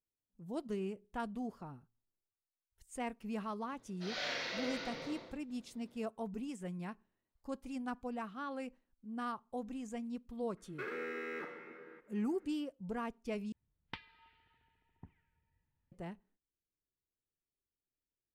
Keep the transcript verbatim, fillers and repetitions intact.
води та духа. В церкві Галатії були такі прибічники обрізання, котрі наполягали на обрізанні плоті. Любі браття, вірте,